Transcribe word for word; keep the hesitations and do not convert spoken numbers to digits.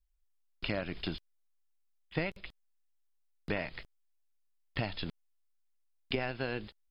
characters. Fact, back, pattern, gathered,